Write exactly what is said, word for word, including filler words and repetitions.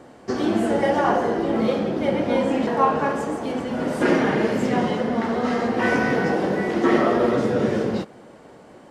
Biz herhalde dün elli kere gezdik, kalkaksız gezdik.